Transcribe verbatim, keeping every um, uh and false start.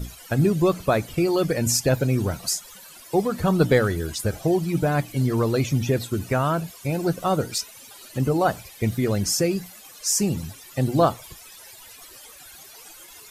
a new book by Caleb and Stephanie Rouse. Overcome the barriers that hold you back in your relationships with God and with others, and delight in feeling safe, seen, and loved.